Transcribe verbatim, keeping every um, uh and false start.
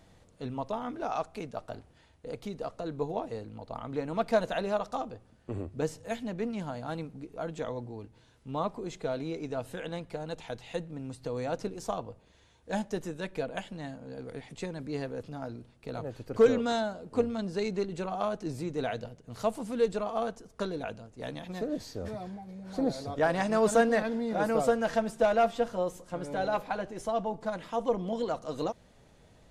المطاعم لا اكيد اقل، اكيد اقل بهوايه المطاعم لانه ما كانت عليها رقابه. بس احنا بالنهايه انا ارجع واقول ماكو اشكاليه اذا فعلا كانت حتحد من مستويات الاصابه. انت تتذكر احنا حكينا بها باثناء الكلام، كل ما كل ما نزيد الاجراءات تزيد الاعداد، نخفف الاجراءات تقل الاعداد. يعني احنا يعني احنا وصلنا احنا وصلنا خمسة آلاف شخص، خمسة آلاف حاله اصابه وكان حظر مغلق اغلق